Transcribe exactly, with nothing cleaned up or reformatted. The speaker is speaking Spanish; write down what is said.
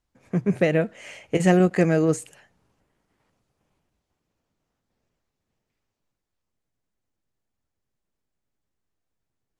pero es algo que me gusta.